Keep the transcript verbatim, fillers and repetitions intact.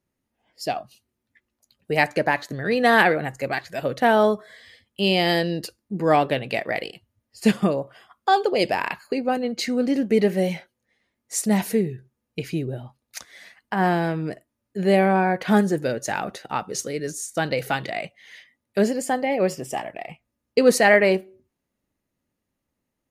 So we have to get back to the marina. Everyone has to get back to the hotel, and we're all going to get ready. So on the way back, we run into a little bit of a snafu, if you will. Um, there are tons of boats out, obviously. It is Sunday fun day. Was it a Sunday or was it a Saturday? It was Saturday